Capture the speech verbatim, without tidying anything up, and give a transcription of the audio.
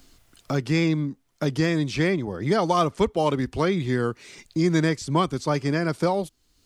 a game again in January. You got a lot of football to be played here in the next month. It's like an N F L